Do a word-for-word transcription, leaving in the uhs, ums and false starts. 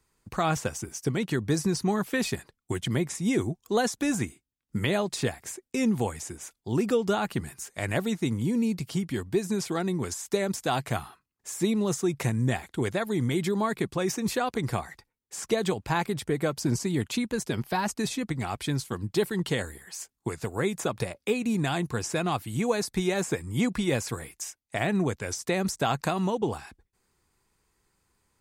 Processes to make your business more efficient, which makes you less busy. Mail checks, invoices, legal documents, and everything you need to keep your business running with Stamps dot com. Seamlessly connect with every major marketplace and shopping cart. Schedule package pickups and see your cheapest and fastest shipping options from different carriers, with rates up to eighty-nine percent off U S P S and U P S rates. And with the Stamps dot com mobile app.